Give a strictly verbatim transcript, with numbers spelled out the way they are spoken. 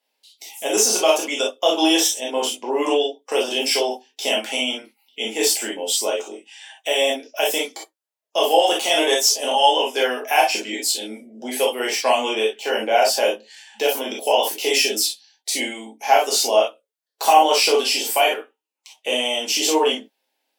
And this is about to be the ugliest and most brutal presidential campaign in history, most likely. And I think of all the candidates and all of their attributes, and we felt very strongly that Karen Bass had definitely the qualifications to have the slot, Kamala showed that she's a fighter. And she's already